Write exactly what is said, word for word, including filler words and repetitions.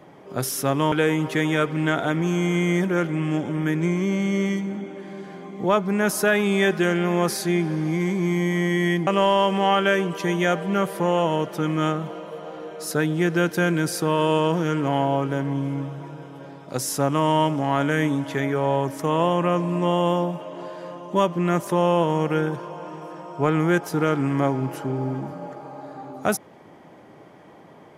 السلام عليك يا ابن أمير المؤمنين وابن سيد الوصيين. السلام عليك يا ابن فاطمة سيدة نساء العالمين. السلام عليك يا ثار الله وابن ثاره والوتر الموتور.